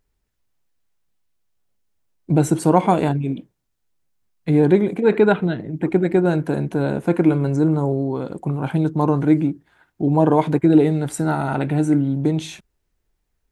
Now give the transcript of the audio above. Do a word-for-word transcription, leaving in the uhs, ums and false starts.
بس بصراحة يعني هي الرجل كده كده احنا، انت كده كده انت انت فاكر لما نزلنا وكنا رايحين نتمرن رجل، ومرة واحدة كده لقينا نفسنا على جهاز البنش.